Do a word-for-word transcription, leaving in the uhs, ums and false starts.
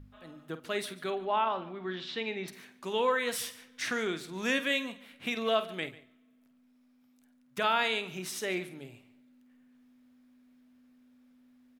and the place would go wild. And we were just singing these glorious truths. Living, he loved me. Dying, he saved me.